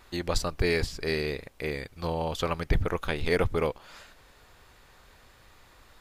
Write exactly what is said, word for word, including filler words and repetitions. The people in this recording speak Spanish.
y bastantes, eh, eh, no solamente perros callejeros, pero